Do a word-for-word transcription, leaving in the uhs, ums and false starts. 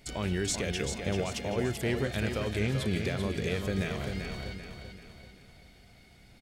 on your schedule and watch all your favorite N F L games when you download the A F N Now app.